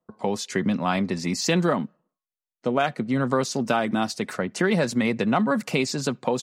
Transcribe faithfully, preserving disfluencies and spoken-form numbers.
or post-treatment Lyme disease syndrome. The lack of universal diagnostic criteria has made the number of cases of post